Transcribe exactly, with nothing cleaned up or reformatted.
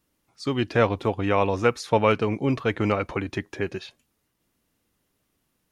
sowie territorialer Selbstverwaltung und Regionalpolitik tätig.